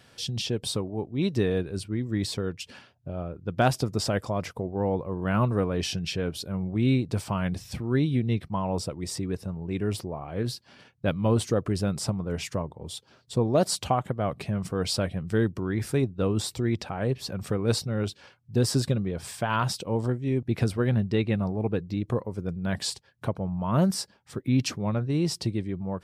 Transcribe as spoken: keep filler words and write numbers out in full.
So what we did is we researched uh, the best of the psychological world around relationships, and we defined three unique models that we see within leaders' lives that most represent some of their struggles. So let's talk about, Kim, for a second, very briefly, those three types. And for listeners, this is going to be a fast overview because we're going to dig in a little bit deeper over the next couple months for each one of these to give you more